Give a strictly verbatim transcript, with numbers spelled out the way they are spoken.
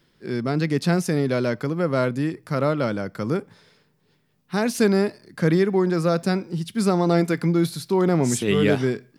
e, bence geçen seneyle alakalı ve verdiği kararla alakalı. Her sene kariyeri boyunca zaten hiçbir zaman aynı takımda üst üste oynamamış. Seyyah. Böyle bir